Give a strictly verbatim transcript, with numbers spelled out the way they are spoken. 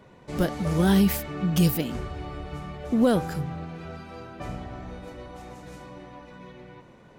but life-giving. Welcome